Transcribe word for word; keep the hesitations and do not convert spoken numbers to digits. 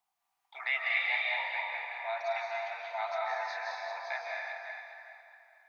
Today they can open the class in the class